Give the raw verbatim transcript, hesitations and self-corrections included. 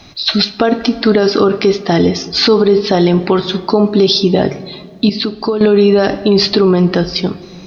Sus partituras orquestales sobresalen por su complejidad y su colorida instrumentación.